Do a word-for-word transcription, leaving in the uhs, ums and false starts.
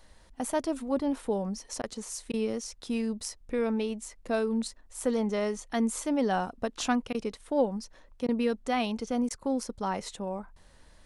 A set of wooden forms such as spheres, cubes, pyramids, cones, cylinders, and similar but truncated forms can be obtained at any school supply store.